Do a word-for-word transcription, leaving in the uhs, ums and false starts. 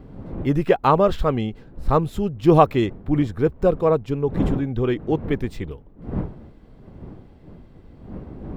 এদিকে আমার স্বামী শামসুজ্জোহাকে পুলিশ গ্রেফতার করার জন্য কিছুদিন ধরেই ওৎ পেতে ছিল।